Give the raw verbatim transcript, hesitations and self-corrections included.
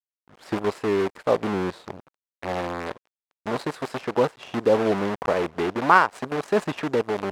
se você que tá ouvindo isso, é, não sei se você chegou a assistir Devilman Crybaby, mas se você assistiu Devilman